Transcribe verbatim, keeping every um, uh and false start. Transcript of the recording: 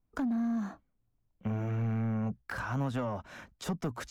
かな。うーん、彼女、ちょっと口